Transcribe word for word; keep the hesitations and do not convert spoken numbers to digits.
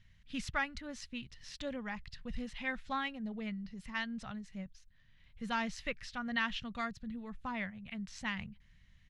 He sprang to his feet, stood erect, with his hair flying in the wind, his hands on his hips, his eyes fixed on the National Guardsmen who were firing, and sang.